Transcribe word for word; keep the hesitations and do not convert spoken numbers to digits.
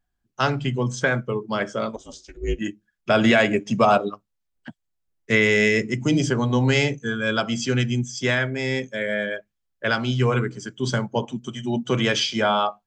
Anche i call center ormai saranno sostituiti dall'A I che ti parla. E, e quindi secondo me eh, la visione d'insieme è, è la migliore, perché se tu sai un po' tutto di tutto riesci a